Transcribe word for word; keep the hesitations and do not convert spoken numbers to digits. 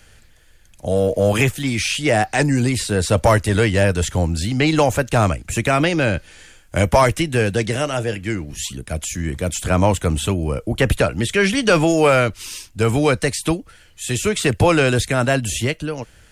on, on réfléchit à annuler ce, ce party-là hier, de ce qu'on me dit, mais ils l'ont fait quand même. Puis c'est quand même un, un party de, de grande envergure aussi, là, quand tu quand tu te ramasses comme ça au, au Capitole. Mais ce que je lis de vos, euh, de vos textos, c'est sûr que c'est pas le, le scandale du siècle, là.